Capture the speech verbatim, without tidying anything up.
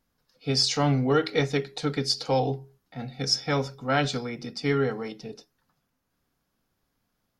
His strong work ethic took its toll, and his health gradually deteriorated.